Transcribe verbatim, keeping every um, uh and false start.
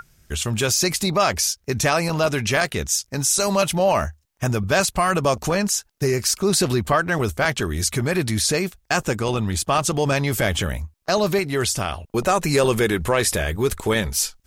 from just sixty bucks, Italian leather jackets, and so much more. And the best part about Quince, they exclusively partner with factories committed to safe, ethical, and responsible manufacturing. Elevate your style without the elevated price tag with Quince.